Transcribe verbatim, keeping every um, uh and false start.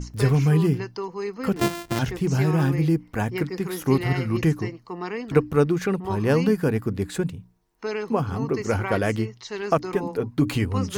जब मैले स्वार्थी भएर हामीले प्राकृतिक स्रोतहरू लुटेको र प्रदूषण फैल्याउँदै गरेको देख्छु नि, म हाम्रो ग्रहका लागि अत्यन्त दुखी हुन्छु।